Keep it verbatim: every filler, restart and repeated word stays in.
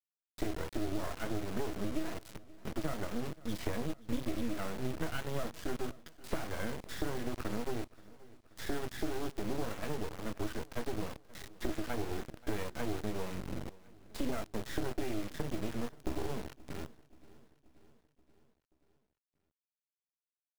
这个这个药它就没有什么依赖性，不像咱们以前理解意义上，你那安眠药吃都吓人，吃了就可能会吃吃了就醒不过来那种，那不是，它这个就是它有对它有那种剂量性，吃了对身体没什么副作用。